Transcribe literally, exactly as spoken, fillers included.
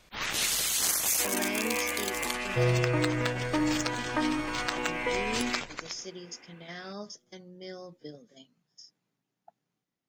The city's canals and mill buildings.